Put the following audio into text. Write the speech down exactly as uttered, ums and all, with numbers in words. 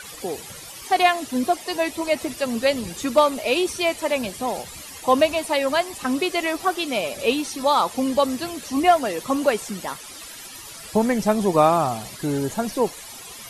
차량 분석 등을 통해 특정된 주범 A씨의 차량에서 범행에 사용한 장비들을 확인해 A씨와 공범 등 두 명을 검거했습니다. 범행 장소가 그 산속